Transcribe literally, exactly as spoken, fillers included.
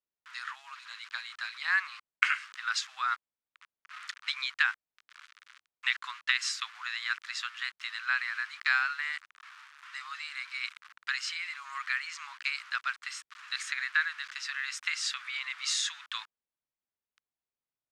del ruolo di radicali italiani e la sua dignità nel contesto pure degli altri soggetti dell'area radicale, devo dire che presiedere un organismo che da parte del segretario e del tesoriere stesso viene vissuto